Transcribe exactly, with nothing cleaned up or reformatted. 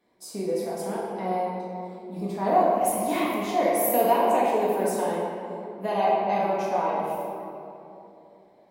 to this restaurant and you can try it out. I said, yeah, for sure. So that was actually the first time that I ever tried